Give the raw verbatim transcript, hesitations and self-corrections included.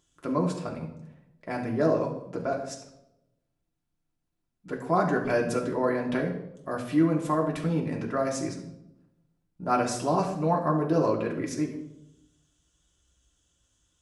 the most honey, and the yellow the best. The quadrupeds of the Oriente are few and far between in the dry season. Not a sloth nor armadillo did we see.